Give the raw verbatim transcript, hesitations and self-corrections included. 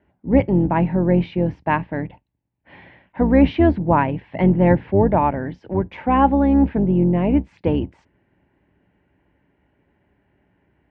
written by Horatio Spafford. Horatio's wife and their four daughters were traveling from the United States